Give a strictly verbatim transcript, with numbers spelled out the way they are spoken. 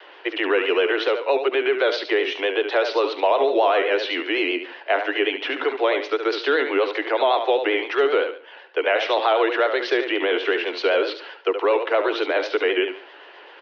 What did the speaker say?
Safety regulators have opened an investigation into Tesla's Model Y S U V after getting two complaints that the steering wheels could come off while being driven. The National Highway Traffic Safety Administration says the probe covers an estimated